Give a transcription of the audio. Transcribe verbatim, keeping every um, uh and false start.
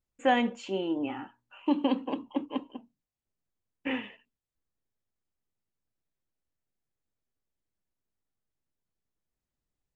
Santinha.